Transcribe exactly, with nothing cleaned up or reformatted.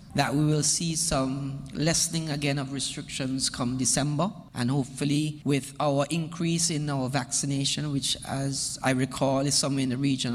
that we will see some lessening again of restrictions come December, and hopefully with our increase in our vaccination, which as I recall is somewhere in the region